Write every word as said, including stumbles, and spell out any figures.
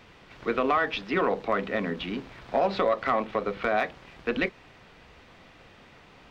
with a large zero-point energy also account for the fact that liquid